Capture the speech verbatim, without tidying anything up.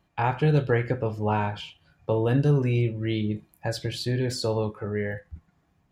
After the breakup of Lash, Belinda Lee Reid has pursued a solo career.